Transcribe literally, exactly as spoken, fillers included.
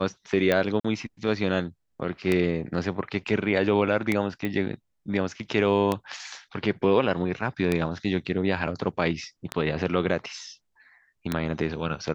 pues, sería algo muy situacional, porque no sé por qué querría yo volar, digamos que llegue- digamos que quiero, porque puedo volar muy rápido, digamos que yo quiero viajar a otro país y podría hacerlo gratis. Imagínate eso, bueno, ser